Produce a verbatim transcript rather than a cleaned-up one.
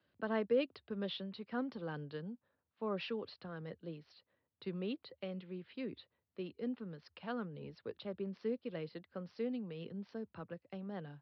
but I begged permission to come to London, for a short time at least, to meet and refute the infamous calumnies which had been circulated concerning me in so public a manner.